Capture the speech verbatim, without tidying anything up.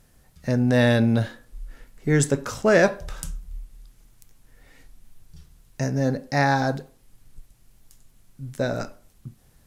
And then here's the clip. And then add the